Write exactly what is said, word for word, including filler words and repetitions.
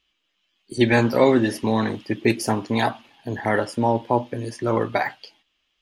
He bent over this morning to pick something up and heard a small pop in his lower back.